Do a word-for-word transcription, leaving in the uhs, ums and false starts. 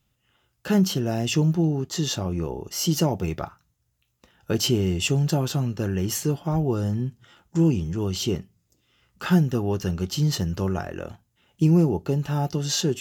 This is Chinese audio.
看起来胸部至少有细罩杯吧，而且胸罩上的蕾丝花纹若隐若现，看得我整个精神都来了。因为我跟他都是社